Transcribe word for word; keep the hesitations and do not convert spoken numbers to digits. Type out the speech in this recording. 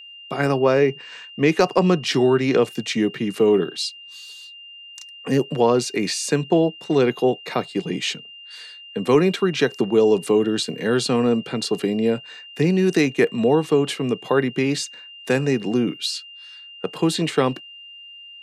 by the way, make up a majority of the G O P voters. It was a simple political calculation. In voting to reject the will of voters in Arizona and Pennsylvania, they knew they'd get more votes from the party base than they'd lose. Opposing Trump